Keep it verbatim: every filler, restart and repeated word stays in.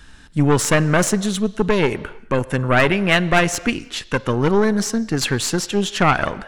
You will send messages with the babe, both in writing and by speech, that the little innocent is her sister's child,